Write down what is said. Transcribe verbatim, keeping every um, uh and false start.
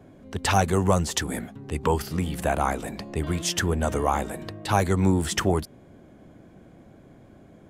The tiger runs to him. They both leave that island. They reach to another island. Tiger moves towards